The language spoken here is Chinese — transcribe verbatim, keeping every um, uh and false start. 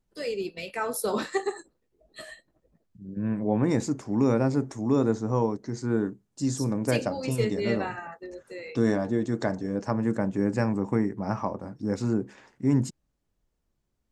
队里没高手。嗯，我们也是图乐，但是图乐的时候就是技术能再长进一进步一些点那种。些吧，对不对？对啊，就就感觉他们就感觉这样子会蛮好的，也是因为你